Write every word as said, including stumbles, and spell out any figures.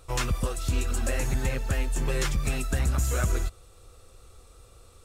On the fuck shit, I'm back in that bank. Too bad you can't think I'm strapped like